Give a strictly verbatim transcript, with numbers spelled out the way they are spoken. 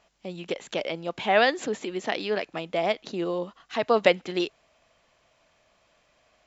and you get scared, and your parents who sit beside you like my dad, he will hyperventilate